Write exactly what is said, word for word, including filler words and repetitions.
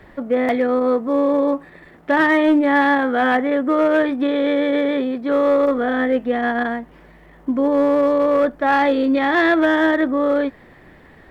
Beliobu Tanya Varguje Jo Vargyan Bu Tanya Varguj